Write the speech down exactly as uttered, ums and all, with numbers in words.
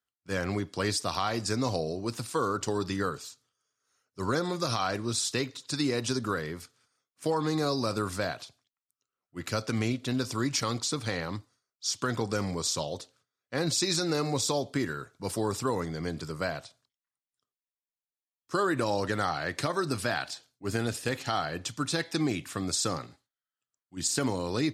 Then we placed the hides in the hole with the fur toward the earth. The rim of the hide was staked to the edge of the grave, forming a leather vat. We cut the meat into three chunks of ham, sprinkled them with salt, and seasoned them with saltpeter before throwing them into the vat. Prairie Dog and I covered the vat within a thick hide to protect the meat from the sun. We similarly